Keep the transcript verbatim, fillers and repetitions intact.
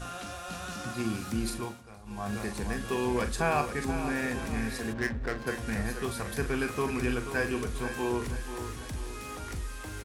जी, बीस लोग का हम मान के चलें तो अच्छा आपके रूम में सेलिब्रेट कर सकते हैं। तो सबसे पहले तो मुझे लगता है जो बच्चों को